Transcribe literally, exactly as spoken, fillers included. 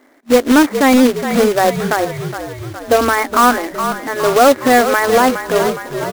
Yet must I needs pay thy price, though my honour and the welfare of my life go with thee.